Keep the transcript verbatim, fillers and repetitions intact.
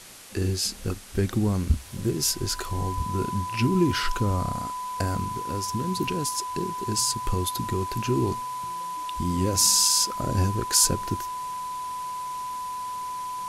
is a big one. This is called the Julishka, and as the name suggests, it is supposed to go to Jewel. Yes, I have accepted